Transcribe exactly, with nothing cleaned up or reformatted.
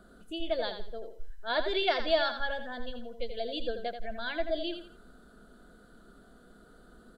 ಇಡಲಾಗಿತ್ತು. ಆದರೆ ಅದೇ ಆಹಾರ ಧಾನ್ಯ ಮೂಟೆಗಳಲ್ಲಿ ದೊಡ್ಡ ಪ್ರಮಾಣದಲ್ಲಿ